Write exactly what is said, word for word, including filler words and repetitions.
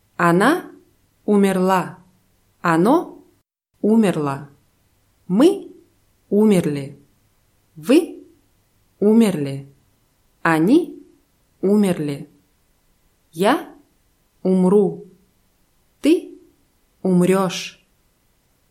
Она умерла. Оно умерло. Мы умерли. Вы умерли. Они умерли. Я умру. Ты умрешь.